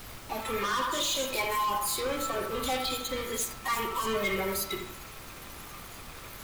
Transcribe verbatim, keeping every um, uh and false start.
Automatische Generation von Untertiteln ist ein Anwendungsgebiet.